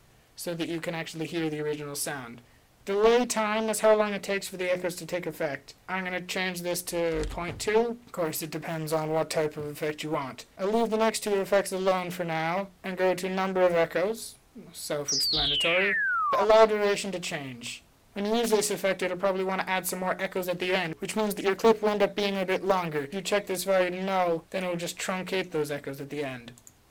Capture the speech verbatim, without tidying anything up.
so that you can actually hear the original sound. Delay time is how long it takes for the echoes to take effect. I'm going to change this to zero point two. Of course, it depends on what type of effect you want. I'll leave the next two effects alone for now and go to number of echoes. Self-explanatory. Allow duration to change. When you use this effect, it'll probably want to add some more echoes at the end, which means that your clip will end up being a bit longer. If you check this value to null, then it will just truncate those echoes at the end.